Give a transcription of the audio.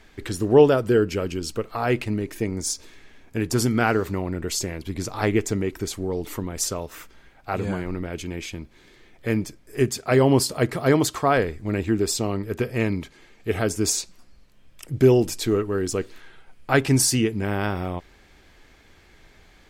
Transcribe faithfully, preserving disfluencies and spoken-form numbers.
because the world out there judges, but I can make things, and it doesn't matter if no one understands, because I get to make this world for myself out of yeah. my own imagination. And it's, I almost, I, I almost cry when I hear this song at the end. It has this build to it where he's like, I can see it now.